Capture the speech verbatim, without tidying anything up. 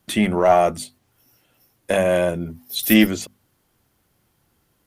rods. And Steve is